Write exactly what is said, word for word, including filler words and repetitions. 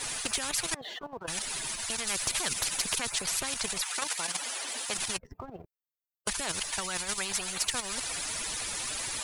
He jostled his shoulder in an attempt to catch a sight of his profile, and he exclaimed, without, however, raising his tone,